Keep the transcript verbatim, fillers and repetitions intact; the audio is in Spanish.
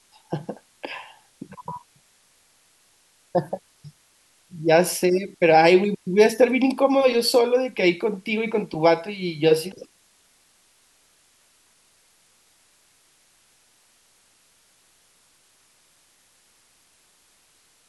Ya sé, pero ay, güey, voy a estar bien incómodo yo solo de que ahí contigo y con tu vato y yo así.